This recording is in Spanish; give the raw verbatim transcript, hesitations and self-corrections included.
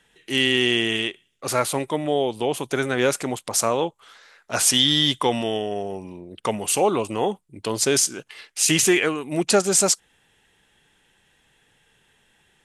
Y, o sea, son como dos o tres navidades que hemos pasado así como, como solos, ¿no? Entonces, sí, sí, eh, muchas de esas